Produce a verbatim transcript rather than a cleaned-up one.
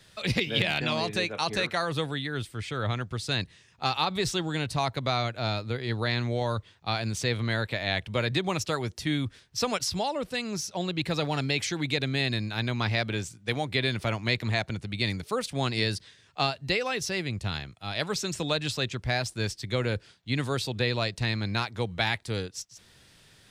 yeah, no, I'll take I'll here. take ours over yours for sure, one hundred percent. Uh, obviously, we're going to talk about uh, the Iran war uh, and the Save America Act, but I did want to start with two somewhat smaller things only because I want to make sure we get them in, and I know my habit is they won't get in if I don't make them happen at the beginning. The first one is uh, daylight saving time. Uh, ever since the legislature passed this to go to universal daylight time and not go back to